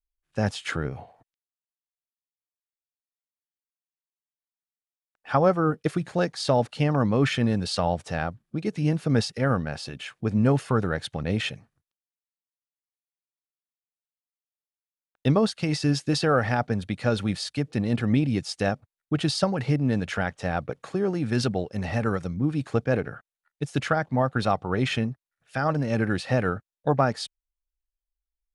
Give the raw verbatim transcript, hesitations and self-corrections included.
That's true. However, if we click Solve Camera Motion in the Solve tab, we get the infamous error message with no further explanation. In most cases, this error happens because we've skipped an intermediate step, which is somewhat hidden in the Track tab but clearly visible in the header of the Movie Clip Editor. It's the track markers operation, found in the editor's header, or by